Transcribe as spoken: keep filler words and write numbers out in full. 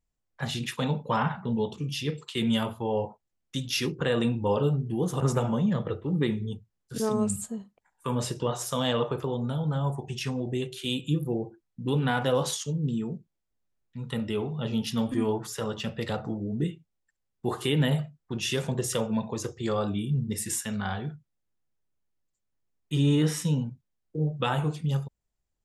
A gente foi no quarto no outro dia, porque minha avó pediu pra ela ir embora duas horas da manhã, pra tu ver. me- Assim, Nossa. foi uma situação, aí ela foi e falou, não, não, eu vou pedir um Uber aqui e vou. Do nada ela sumiu, entendeu? A gente não viu se ela tinha pegado o Uber, porque, né, podia acontecer alguma coisa pior ali nesse cenário. E, assim, o bairro que minha avó